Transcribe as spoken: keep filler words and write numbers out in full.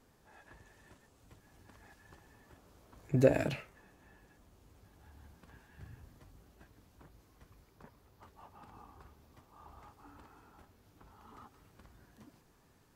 Där.